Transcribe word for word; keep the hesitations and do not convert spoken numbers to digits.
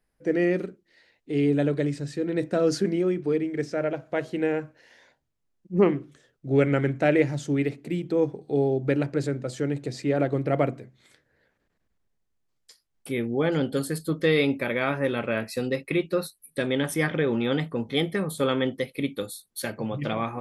tener eh, la localización en Estados Unidos y poder ingresar a las páginas mm, gubernamentales a subir escritos o ver las presentaciones que hacía la contraparte. Qué bueno, entonces tú te encargabas de la redacción de escritos, ¿también hacías reuniones con clientes o solamente escritos? O sea, como Yo- trabajo